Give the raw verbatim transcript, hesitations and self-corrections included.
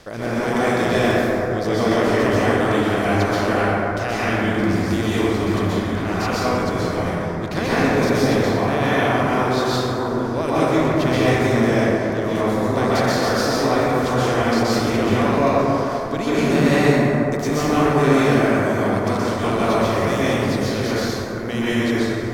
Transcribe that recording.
And then back again, it was like, oh, okay, that's where can you deal with them? That's how it's going. It kind of is the same as why I was a lot of people changing that, you know, back to starts like first round, see you jump up. But even then, it's not really, uh, you know, it doesn't build out anything. It's just maybe just